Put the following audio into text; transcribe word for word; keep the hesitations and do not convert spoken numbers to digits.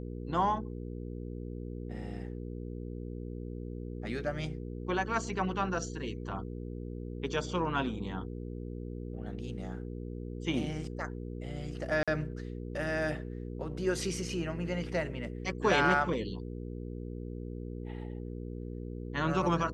No? Eh, aiutami. Quella classica mutanda stretta, che c'ha solo una linea. Una linea? Sì. Eh, il ta- eh, il ta- ehm, eh, oddio, sì, sì, sì, non mi viene il termine. È quella, La... è quella. E non so come far